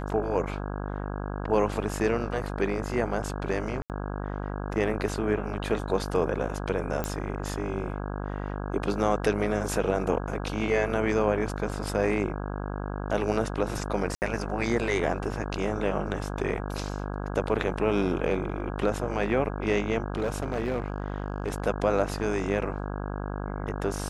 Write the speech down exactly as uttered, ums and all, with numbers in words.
por, por ofrecer una experiencia más premium, tienen que subir mucho el costo de las prendas y, sí, y pues no, terminan cerrando. Aquí han habido varios casos, hay algunas plazas comerciales muy elegantes aquí en León. Este está por ejemplo el, el Plaza Mayor, y ahí en Plaza Mayor está Palacio de Hierro. Entonces